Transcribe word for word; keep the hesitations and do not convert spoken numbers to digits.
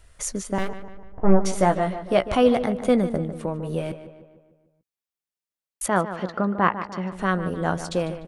This was that, bright as ever, yet paler and thinner than the former year. Self had gone back to her family last year.